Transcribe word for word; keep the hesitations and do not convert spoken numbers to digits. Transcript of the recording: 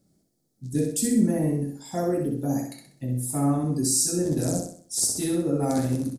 The two men hurried back and found the cylinder still lying